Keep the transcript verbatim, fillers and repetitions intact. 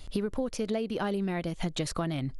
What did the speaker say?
He reported Lady Eileen Meredith had just gone in.